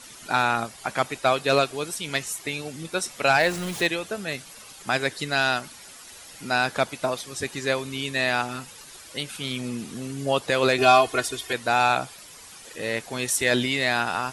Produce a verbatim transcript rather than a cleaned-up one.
a, a capital de Alagoas, assim, mas tem muitas praias no interior também. Mas aqui na, na capital, se você quiser unir, né, a, enfim, um, um hotel legal para se hospedar, é, conhecer ali, né, a,